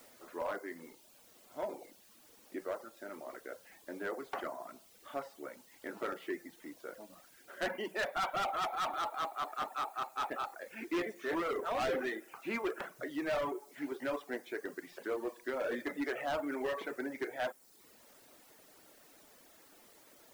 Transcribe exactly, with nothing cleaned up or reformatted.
driving home you got to Santa Monica, and there was John hustling in front of Shakey's Pizza. Yeah. It's true. I mean, he was, you know, he was no spring chicken, but he still looked good. You could, you could have him in a workshop, and then you could have